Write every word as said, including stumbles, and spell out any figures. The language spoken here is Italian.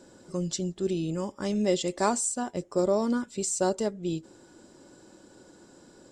con cinturino ha invece cassa e corona fissate a vita.